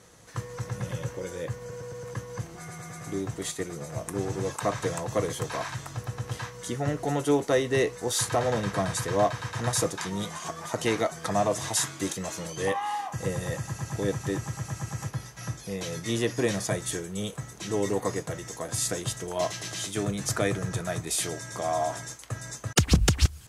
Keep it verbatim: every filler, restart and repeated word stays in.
えー、これでループしてるのがロールがかかってるのが分かるでしょうか。基本この状態で押したものに関しては離した時に波形が必ず走っていきますので、えー、こうやって、えー、ディージェー プレイの最中にロールをかけたりとかしたい人は非常に使えるんじゃないでしょうか。